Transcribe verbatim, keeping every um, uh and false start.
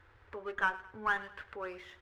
publicado um ano depois